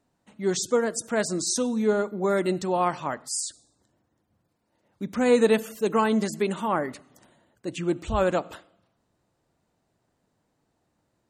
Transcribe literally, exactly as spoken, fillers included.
your Spirit's presence, sow your word into our hearts. We pray that if the ground has been hard, that you would plough it up.